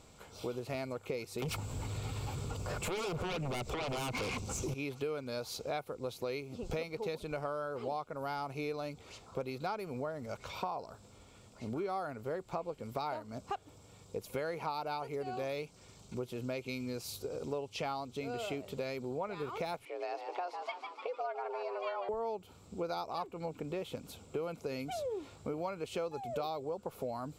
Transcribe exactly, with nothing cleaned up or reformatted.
with his handler Casey. It's really important that I point out that he's doing this effortlessly, paying attention to her, walking around, heeling, but he's not even wearing a collar. And we are in a very public environment. It's very hot out here today, which is making this a little challenging to shoot today. We wanted to capture this because people are going to be in the real world without optimal conditions, doing things. We wanted to show that the dog will perform